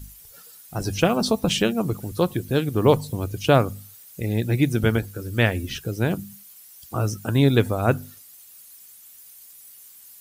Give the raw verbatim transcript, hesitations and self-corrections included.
אז אפשר לעשות את השיר גם בקבוצות יותר גדולות, זאת אומרת אפשר, נגיד זה באמת כזה מאה איש כזה, אז אני לבד,